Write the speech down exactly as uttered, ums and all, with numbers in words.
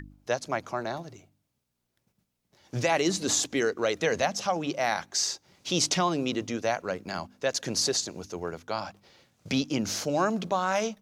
That's my carnality. That is the Spirit right there. That's how he acts. He's telling me to do that right now. That's consistent with the Word of God. Be informed by